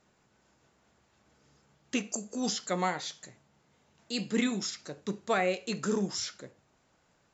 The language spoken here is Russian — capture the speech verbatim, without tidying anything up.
ты кукушка машка и брюшка тупая игрушка